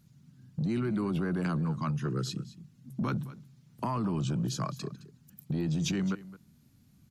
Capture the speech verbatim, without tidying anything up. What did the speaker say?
Deal with those where they have no controversy. But all those would be sorted. The A G Chamber